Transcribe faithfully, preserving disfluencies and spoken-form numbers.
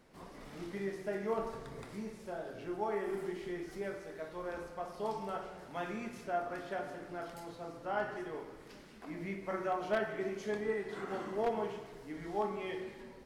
Не перестает биться живое любящее сердце, которое способно молиться, обращаться к нашему Создателю и продолжать горячо верить в Его помощь и в Его не